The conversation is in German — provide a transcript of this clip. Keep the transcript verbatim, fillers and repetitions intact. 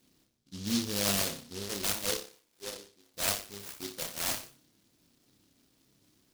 wie Herr wäre lange, der ist die Straße, steht da.